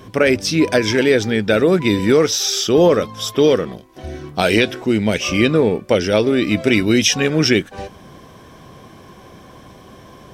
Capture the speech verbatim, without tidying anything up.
пройти от железной дороги верст сорок в сторону. А этакую махину, пожалуй, и привычный мужик